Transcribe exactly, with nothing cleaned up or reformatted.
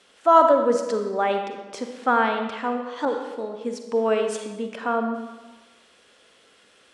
Father was delighted to find how helpful his boys had become.